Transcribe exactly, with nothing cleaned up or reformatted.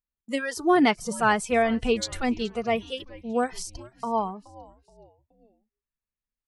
There is one exercise here on page twenty that I hate worst of all.